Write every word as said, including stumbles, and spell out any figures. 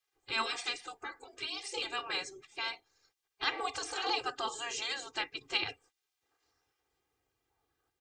Eu achei super compreensível mesmo, porque é muita saliva todos os dias, o tempo inteiro.